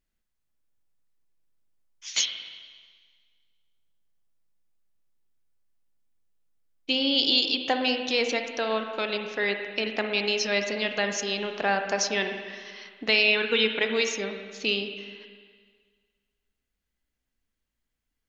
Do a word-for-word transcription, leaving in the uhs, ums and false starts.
Sí, y, y también que ese actor, Colin Firth, él también hizo El Señor Darcy en otra adaptación de Orgullo y Prejuicio. Sí,